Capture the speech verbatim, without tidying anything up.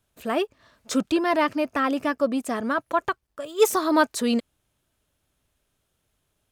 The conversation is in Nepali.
फ्लाई छुट्टीमा राख्ने तालिकाको विचारमा पटक्कै सहमत छुइनँ।